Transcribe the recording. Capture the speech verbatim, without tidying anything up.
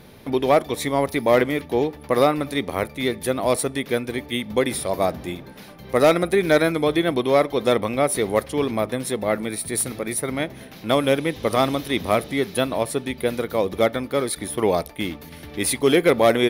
बुधवार को सीमावर्ती बाड़मेर को प्रधानमंत्री भारतीय जन औषधि केंद्र की बड़ी सौगात दी। प्रधानमंत्री नरेंद्र मोदी ने बुधवार को दरभंगा से वर्चुअल माध्यम से बाड़मेर स्टेशन परिसर में नवनिर्मित प्रधानमंत्री भारतीय जन औषधि केंद्र का उद्घाटन कर इसकी शुरुआत की। इसी को लेकर बाड़मेर